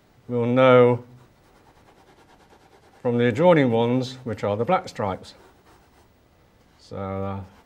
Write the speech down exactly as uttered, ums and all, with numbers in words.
we'll know from the adjoining ones which are the black stripes. So uh,